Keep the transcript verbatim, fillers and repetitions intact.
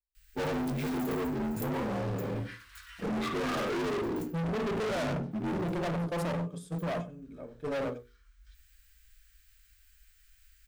المفروض كده كده مختصر قصته عشان لو كده